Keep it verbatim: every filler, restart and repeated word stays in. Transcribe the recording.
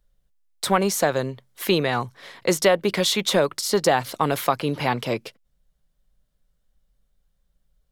twenty-seven, female, is dead because she choked to death on a fucking pancake.